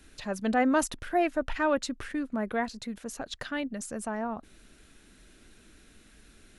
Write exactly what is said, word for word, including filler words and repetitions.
Husband, I must pray for power to prove my gratitude for such kindness as I ought.